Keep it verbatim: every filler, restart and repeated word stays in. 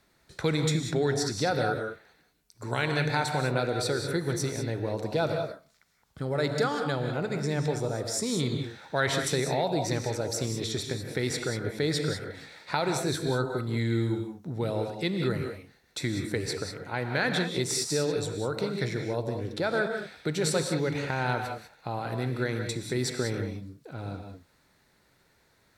putting two boards together, grinding them past one another at a certain frequency, and they weld together. Now, what I don't know, and none of the examples that I've seen, or I should say all the examples I've seen, has just been face grain to face grain. How does this work when you weld in grain to face grain? I imagine it still is working because you're welding it together, but just like you would have uh, an in grain to face grain uh,